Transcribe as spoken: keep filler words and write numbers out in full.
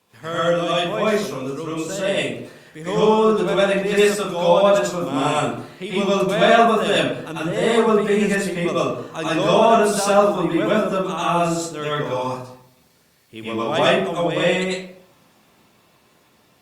heard a loud voice from the throne saying, Behold, the dwelling place of God is with man. He will dwell with them, and they will be his people, and God himself will be with them as their God. He will wipe away